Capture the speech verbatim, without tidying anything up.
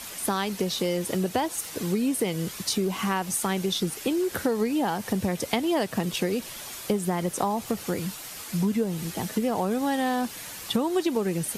side dishes. And the best reason to have side dishes in Korea compared to any other country is that it's all for free. 무료입니다. 그게 얼마나 좋은 건지 모르겠어요.